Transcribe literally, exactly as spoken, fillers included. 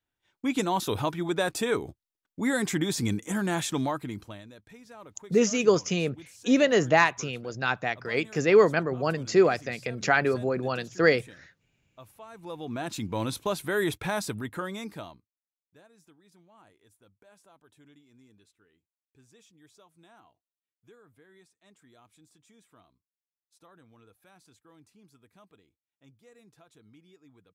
We can also help you with that too. We are introducing an international marketing plan that pays out a quick. This Eagles team, even as that team, was not that great because they were, remember, one and two, I think, and trying to avoid one and three. A five-level matching bonus plus various passive recurring income. That is the reason why it's the best opportunity in the industry. Position yourself now. There are various entry options to choose from. Start in one of the fastest growing teams of the company and get in touch immediately with the